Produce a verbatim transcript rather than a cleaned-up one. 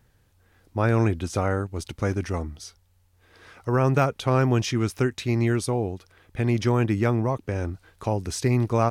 My only desire was to play the drums. Around that time, when she was thirteen years old, Penny joined a young rock band called the Stained Glass